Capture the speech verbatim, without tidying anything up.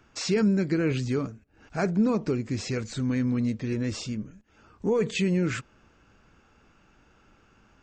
всем награжден. Одно только сердцу моему непереносимо. Очень уж